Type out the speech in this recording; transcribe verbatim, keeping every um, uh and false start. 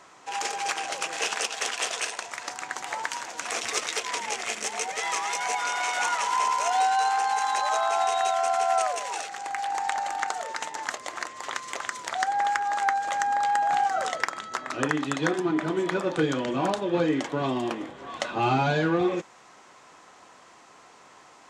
Ladies and gentlemen, coming to the field all the way from Hiram.